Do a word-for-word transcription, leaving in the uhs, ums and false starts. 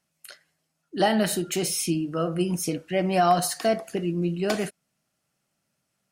L'anno successivo vinse il premio Oscar per il miglior